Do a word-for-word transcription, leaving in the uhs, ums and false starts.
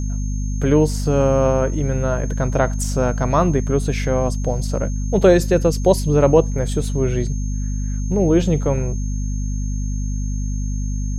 плюс э, именно это контракт с командой, плюс еще спонсоры. Ну, то есть это способ заработать на всю свою жизнь. Ну, лыжникам